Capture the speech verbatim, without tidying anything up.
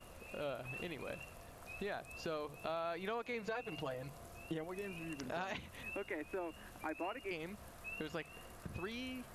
Uh, anyway. Yeah, so, uh, you know what games I've been playing? Yeah, what games have you been playing? Uh, okay, so I bought a game. It was like three...